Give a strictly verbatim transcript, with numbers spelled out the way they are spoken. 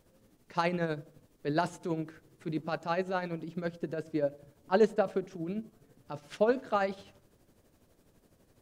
keine Belastung für die Partei sein. Und ich möchte, dass wir alles dafür tun, erfolgreich